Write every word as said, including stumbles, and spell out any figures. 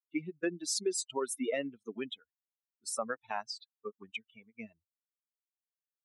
He had been dismissed towards the end of the winter. The summer passed, but winter came again.